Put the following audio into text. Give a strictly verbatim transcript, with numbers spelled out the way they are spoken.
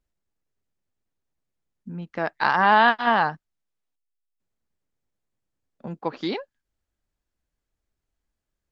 Mi ca- ah, ¿un cojín?